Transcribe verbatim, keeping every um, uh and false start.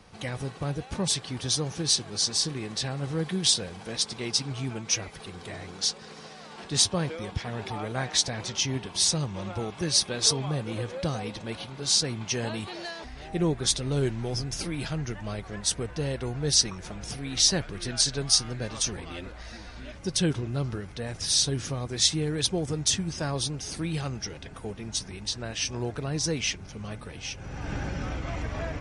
gathered by the prosecutor's office in the Sicilian town of Ragusa investigating human trafficking gangs. Despite the apparently relaxed attitude of some on board this vessel, many have died making the same journey. In August alone, more than three hundred migrants were dead or missing from three separate incidents in the Mediterranean. The total number of deaths so far this year is more than two thousand three hundred, according to the International Organization for Migration.